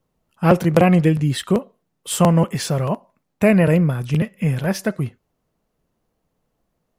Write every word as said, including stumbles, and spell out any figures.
Altri brani del disco sono E sarò, Tenera immagine e Resta qui.